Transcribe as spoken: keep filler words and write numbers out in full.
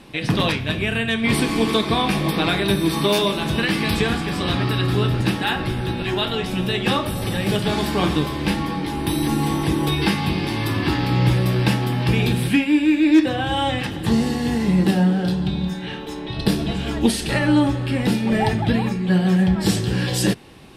Estoy, dagui r n music punto com. Ojalá que les gustó las tres canciones que solamente les pude presentar, pero igual lo disfruté yo y ahí nos vemos pronto. Mi vida entera busqué lo que me brindas.